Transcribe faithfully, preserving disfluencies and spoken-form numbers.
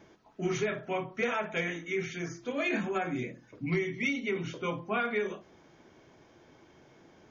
уже по пятой и шестой главе мы видим, что Павел